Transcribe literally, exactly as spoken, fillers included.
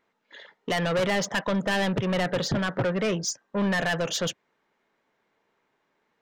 La novela está contada en primera persona por Grace, un narrador sospechoso.